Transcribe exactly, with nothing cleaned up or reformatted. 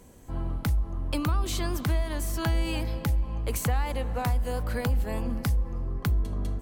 Emotions bittersweet, excited by the cravings.